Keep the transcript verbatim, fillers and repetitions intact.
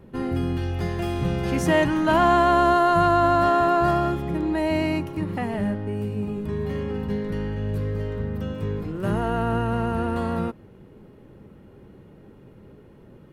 She said, love can make you happy. Love.